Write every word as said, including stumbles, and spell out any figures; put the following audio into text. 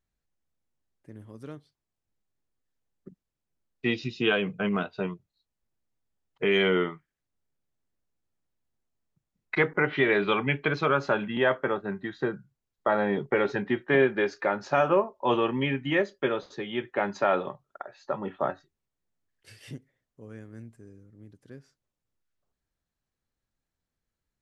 ¿Tenés otros? Sí, sí, sí, hay, hay más, hay más. Eh, ¿Qué prefieres? ¿Dormir tres horas al día pero sentirse, para- pero sentirte descansado o dormir diez pero seguir cansado? Ah, está muy fácil. Obviamente de dormir tres.